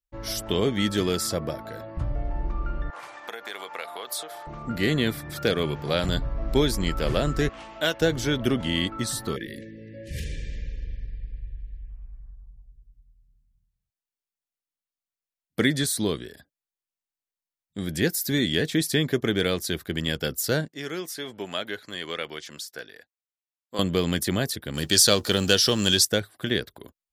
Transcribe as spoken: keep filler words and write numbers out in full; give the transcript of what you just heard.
Что видела собака? Про первопроходцев, гениев второго плана, поздние таланты, а также другие истории. Предисловие. В детстве я частенько пробирался в кабинет отца и рылся в бумагах на его рабочем столе. Он был математиком и писал карандашом на листах в клетку.